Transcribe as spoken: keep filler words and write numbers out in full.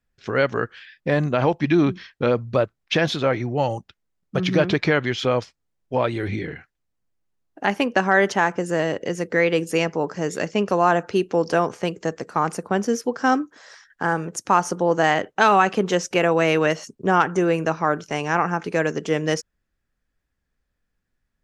forever. And I hope you do, uh, but chances are you won't. But mm-hmm. you got to take care of yourself while you're here. I think the heart attack is a is a great example, because I think a lot of people don't think that the consequences will come. Um, it's possible that, oh, I can just get away with not doing the hard thing. I don't have to go to the gym this